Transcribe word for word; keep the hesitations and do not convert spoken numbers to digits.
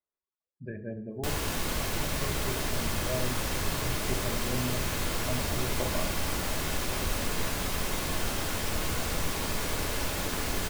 desde el debut han sido formados.